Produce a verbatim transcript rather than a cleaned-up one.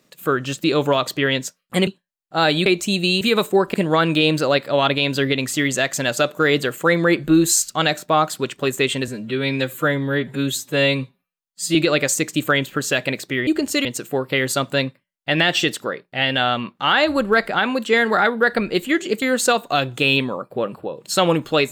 for just the overall experience. And if uh, U K T V, if you have a four K, can run games that, like, a lot of games are getting Series X and S upgrades or frame rate boosts on Xbox, which PlayStation isn't doing the frame rate boost thing. So you get like a sixty frames per second experience. You consider it at four K or something, and that shit's great. And um, I would rec. I'm with Jaren where I would recommend if you're if you're yourself a gamer, quote unquote, someone who plays